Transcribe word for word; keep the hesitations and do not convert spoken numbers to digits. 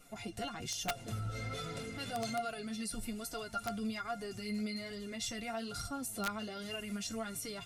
محيط العيش. هذا ونظر المجلس في مستوى تقدم عدد من المشاريع الخاصة على غرار مشروع سياحي